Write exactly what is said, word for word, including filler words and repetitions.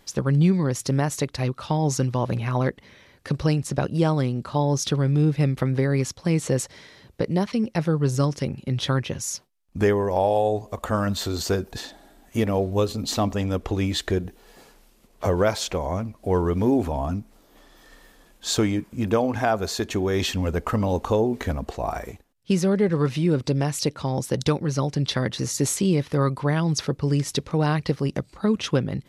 There were numerous domestic-type calls involving Hallert, complaints about yelling, calls to remove him from various places, but nothing ever resulting in charges. They were all occurrences that, you know, wasn't something the police could arrest on or remove on. So you, you don't have a situation where the criminal code can apply. He's ordered a review of domestic calls that don't result in charges to see if there are grounds for police to proactively approach women